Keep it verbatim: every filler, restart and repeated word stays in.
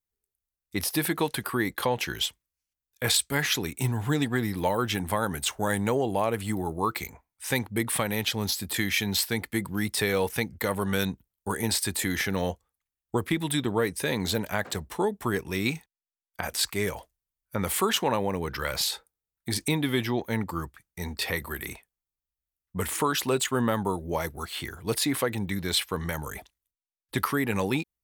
It's difficult to create cultures, especially in really, really large environments where I know a lot of you are working. Think big financial institutions, think big retail, think government or institutional, where people do the right things and act appropriately at scale. And the first one I want to address is individual and group integrity. But first, let's remember why we're here. Let's see if I can do this from memory. To create an elite,